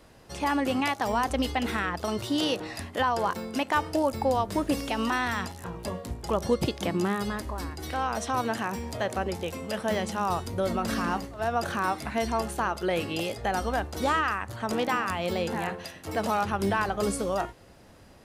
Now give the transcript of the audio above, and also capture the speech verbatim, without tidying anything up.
แค่มันเลี้ยงง่ายแต่ว่าจะมีปัญหาตรงที่เราอะไม่กล้าพูดกลัวพูดผิดแกรมม่ากลัวพูดผิดแกรมม่ามากกว่าก็ชอบนะคะแต่ตอนเด็กๆไม่ค่อยจะชอบโดนบังคับแม่บังคับให้ท่องศัพท์อะไรอย่างนี้แต่เราก็แบบยากทำไม่ได้อะไรอย่างเงี้ยแต่พอเราทำได้เราก็รู้สึกว่าแบบ